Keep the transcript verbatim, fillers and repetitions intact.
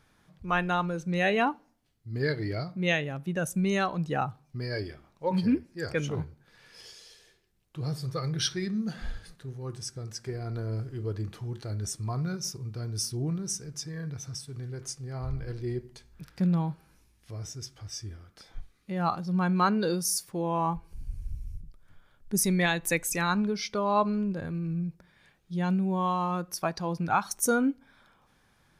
Mein Name ist Merja. Merja? Merja, wie das Meer und Ja. Merja, okay, mhm, ja, genau. Schön. Du hast uns angeschrieben, du wolltest ganz gerne über den Tod deines Mannes und deines Sohnes erzählen. Das hast du in den letzten Jahren erlebt. Genau. Was ist passiert? Ja, also mein Mann ist vor ein bisschen mehr als sechs Jahren gestorben, im Januar zweitausendachtzehn.